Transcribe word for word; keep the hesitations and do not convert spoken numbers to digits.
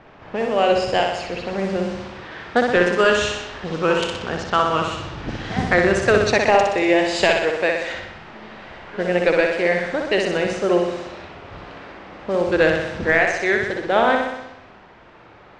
We have a lot of steps for some reason. Look, there's a bush. There's a bush. Nice tall bush. All right, let's go check out the uh, shed real quick. We're going to go back here. Look, there's a nice little, little bit of grass here for the dog.